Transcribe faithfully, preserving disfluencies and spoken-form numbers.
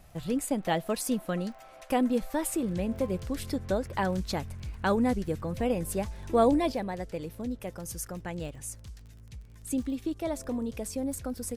RingCentral for Symphony cambie fácilmente de push-to-talk a un chat, a una videoconferencia o a una llamada telefónica con sus compañeros. Simplifique las comunicaciones con sus